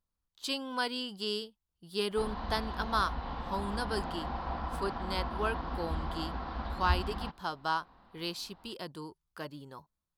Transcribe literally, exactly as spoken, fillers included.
ꯆꯤꯡ ꯃꯔꯤꯒꯤ ꯌꯦꯔꯨꯝ ꯇꯟ ꯑꯃ ꯍꯧꯅꯕꯒꯤ ꯐꯨꯗ ꯅꯦꯠꯋꯥꯔꯛ ꯀꯣꯝꯒꯤ ꯈ꯭ꯋꯥꯏꯗꯒꯤ ꯐꯕ ꯔꯦꯁꯤꯄꯤ ꯑꯗꯨ ꯀꯔꯤꯅꯣ